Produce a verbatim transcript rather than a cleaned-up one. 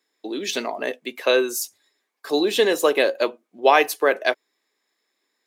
collusion on it, because collusion is like a, a widespread effort